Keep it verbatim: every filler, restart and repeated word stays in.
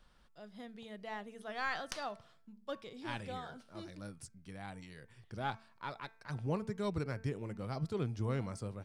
of him being a dad. He's like, all right, let's go. Book it. He was gone. Okay, let's get out of here. Because I, I, I wanted to go, but then I didn't want to go. I was still enjoying myself.